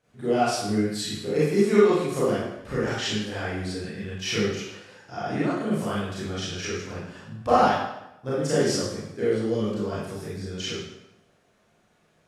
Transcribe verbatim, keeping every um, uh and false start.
grassroots. If, if you're looking for like production values in, in a church, uh, you're not going to find them too much in a church plan. But let me tell you something. There's a lot of delightful things in a church